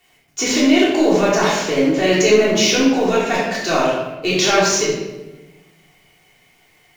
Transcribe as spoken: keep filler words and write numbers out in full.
Diffini'r gofod affin fel dimensiwn gofod fector ei drawsyddiaeth